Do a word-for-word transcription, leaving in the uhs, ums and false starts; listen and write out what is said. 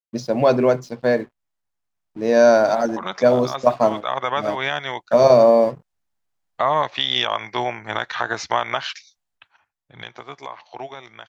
بيسموها دلوقتي سفاري، اللي هي قعدة جو ونطلع قصدك نقعد الصحراء. قعدة اه بدوي يعني وكده. اه اه اه في عندهم هناك حاجة اسمها النخل، ان انت تطلع خروجه للنخل.